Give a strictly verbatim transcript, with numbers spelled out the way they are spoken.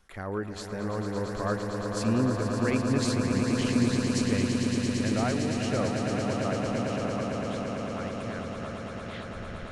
Cowardice then on your part, seeing the greatness of the issues at stake, and I will show what I can.